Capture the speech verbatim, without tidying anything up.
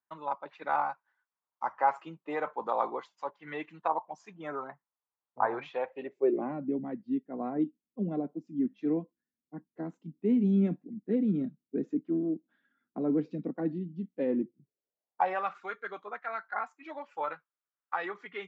lá para tirar a casca inteira, pô, da lagosta, só que meio que não tava conseguindo, né? Ah. Aí o chefe, ele foi lá, deu uma dica lá e pum, ela conseguiu, tirou a casca inteirinha, pô, inteirinha. Parecia que o, a lagosta tinha trocado de, de pele, pô. Aí ela foi, pegou toda aquela casca e jogou fora. Aí eu fiquei